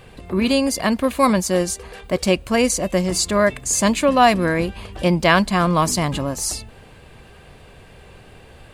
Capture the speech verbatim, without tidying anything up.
readings and performances that take place at the historic Central Library in downtown Los Angeles.